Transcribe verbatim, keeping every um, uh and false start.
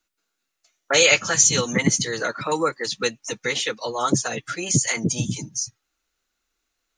Lay ecclesial ministers are co-workers with the bishop alongside priests and deacons.